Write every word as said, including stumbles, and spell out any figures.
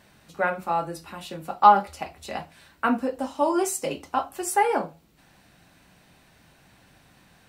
his grandfather's passion for architecture and put the whole estate up for sale.